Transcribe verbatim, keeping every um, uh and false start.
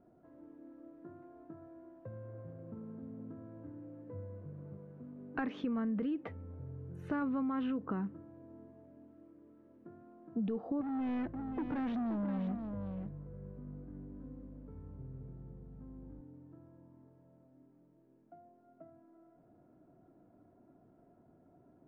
Архимандрит Савва Мажука. Духовное упражнение.